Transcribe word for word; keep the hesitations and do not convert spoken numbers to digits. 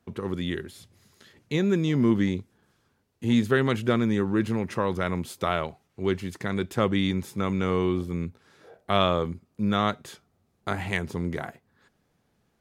over the years. In the new movie, he's very much done in the original Charles Addams style, which is kind of tubby and snub-nosed and uh, not a handsome guy.